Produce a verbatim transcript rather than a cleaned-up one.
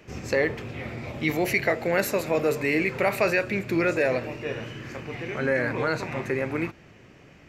certo? E vou ficar com essas rodas dele pra fazer a pintura dela. Olha, mano, essa ponteirinha é bonita.